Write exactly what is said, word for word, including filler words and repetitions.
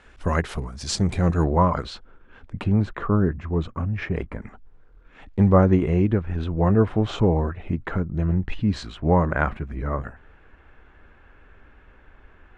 Frightful as this encounter was, the king's courage was unshaken, and by the aid of his wonderful sword he cut them in pieces one after the other.